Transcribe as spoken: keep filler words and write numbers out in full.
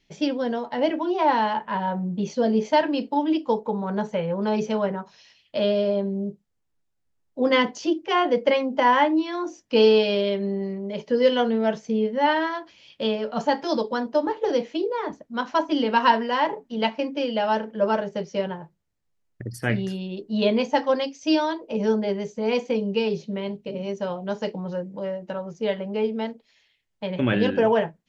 decir, bueno, a ver, voy a, a visualizar mi público como, no sé, uno dice, bueno, em, una chica de treinta años que mm, estudió en la universidad, eh, o sea, todo, cuanto más lo definas, más fácil le vas a hablar y la gente la va- lo va a recepcionar. Exacto. Y, y en esa conexión es donde se da ese engagement, que es eso, no sé cómo se puede traducir el engagement en Como español, pero el, bueno,